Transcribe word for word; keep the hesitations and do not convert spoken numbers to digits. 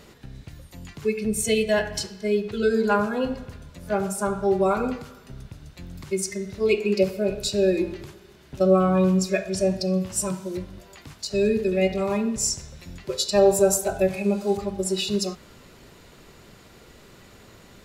We can see that the blue line from sample one is completely different to the lines representing sample two, the red lines, which tells us that their chemical compositions are